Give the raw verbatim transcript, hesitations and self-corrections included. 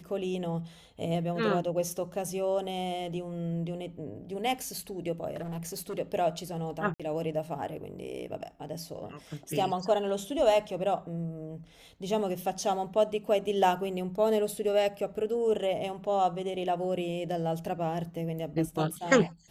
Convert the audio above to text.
piccolino e abbiamo Mm. trovato questa occasione di un, di un- di un ex studio, poi era un ex studio, però ci sono Ah, tanti lavori da fare, quindi vabbè, adesso ho stiamo capito. ancora nello studio vecchio, però mh, diciamo che facciamo un po' di qua e di là, quindi un po' nello studio vecchio a produrre e un po' a vedere i lavori dall'altra parte, quindi abbastanza... L'importante